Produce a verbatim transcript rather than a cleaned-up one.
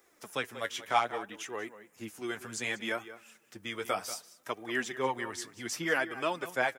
to fly from like Chicago or Detroit. He flew in from Zambia to be with us. A couple of years ago, we were, he was here, and I've known the fact